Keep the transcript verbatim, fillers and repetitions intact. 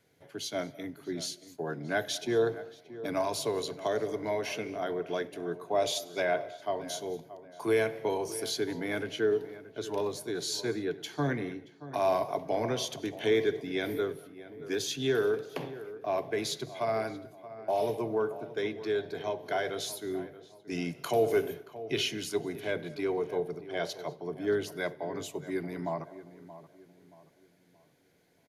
percent increase for next year. And also, as a part of the motion, I would like to request that council grant both the city manager as well as the city attorney uh, a bonus to be paid at the end of this year uh, based upon all of the work that they did to help guide us through the COVID issues that we've had to deal with over the past couple of years. That bonus will be in the amount of